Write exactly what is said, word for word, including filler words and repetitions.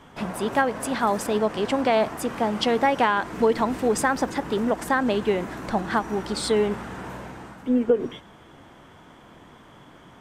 停止交易之後四個幾鐘嘅接近最低價，每桶負三十七點六三美元，同客戶結算。第一個